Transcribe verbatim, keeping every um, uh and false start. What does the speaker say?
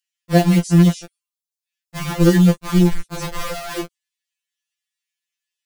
That makes an issue. I really feel